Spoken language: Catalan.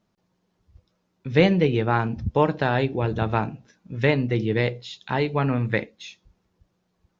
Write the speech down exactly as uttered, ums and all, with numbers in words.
Vent de llevant porta aigua al davant; vent de llebeig, aigua no en veig.